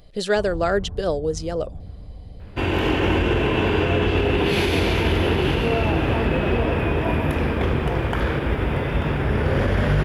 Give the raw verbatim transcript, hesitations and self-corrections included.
His rather large bill was yellow.